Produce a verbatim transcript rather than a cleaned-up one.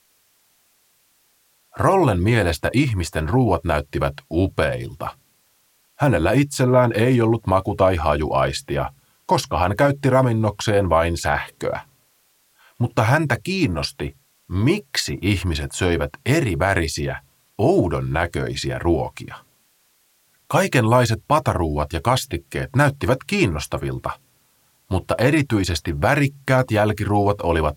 Rollen mielestä ihmisten ruuat näyttivät upeilta. Hänellä itsellään ei ollut maku- tai hajuaistia, koska hän käytti ravinnokseen vain sähköä. Mutta häntä kiinnosti, miksi ihmiset söivät eri värisiä, oudon näköisiä ruokia. Kaikenlaiset pataruuat ja kastikkeet näyttivät kiinnostavilta, mutta erityisesti värikkäät jälkiruuat olivat